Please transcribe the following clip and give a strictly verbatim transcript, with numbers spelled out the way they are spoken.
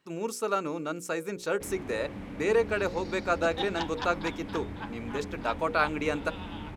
ಮೂರ್ ಸಲನೂ ನನ್ ಸೈಜಿನ್ ಶರ್ಟ್ ಸಿಗ್ದೆ ಬೇರೆ ಕಡೆ ಹೋಗ್ಬೇಕಾದಾಗ್ಲೇ ನಂಗ್ ಗೊತ್ತಾಗ್ಬೇಕಿತ್ತು ನಿಮ್ದೆಷ್ಟ್ ಡಕೋಟಾ ಅಂಗ್ಡಿ ಅಂತ.